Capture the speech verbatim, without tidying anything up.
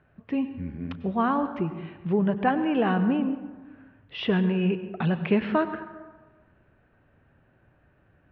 אותי, mm-hmm. הוא ראה אותי, והוא נתן לי להאמין שאני על הכיפק,